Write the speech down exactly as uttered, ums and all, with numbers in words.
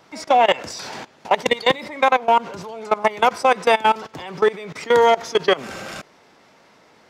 Science. I can eat anything that I want as long as I'm hanging upside down and breathing pure oxygen.